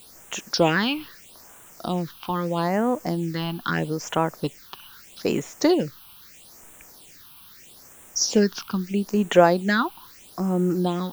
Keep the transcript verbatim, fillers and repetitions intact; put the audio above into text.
to dry uh, for a while, and then I will start with phase two. So it's completely dried now. Um, now